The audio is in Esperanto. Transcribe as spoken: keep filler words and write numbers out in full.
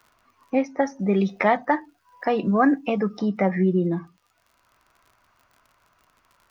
Estas delikata kaj bone edukita virino.